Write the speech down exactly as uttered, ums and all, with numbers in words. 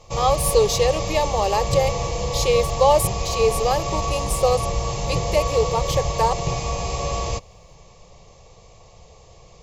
हांव सशें रुपया मोलाचें शेफबॉस शेझवान कुकिंग सॉस विकतें घेवपाक शकता?